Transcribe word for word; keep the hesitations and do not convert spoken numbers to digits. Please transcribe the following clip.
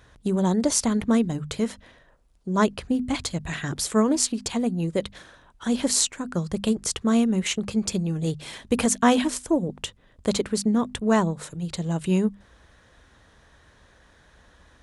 You will understand my motive, like me better perhaps for honestly telling you that I have struggled against my emotion continually because I have thought that it was not well for me to love you.